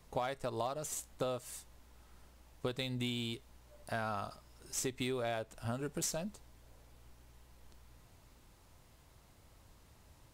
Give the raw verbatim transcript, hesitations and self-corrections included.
quite a lot of stuff putting the uh, C P U at one hundred percent.